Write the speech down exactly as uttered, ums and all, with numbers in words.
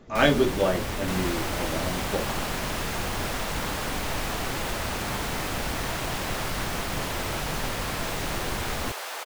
I would like a new around book.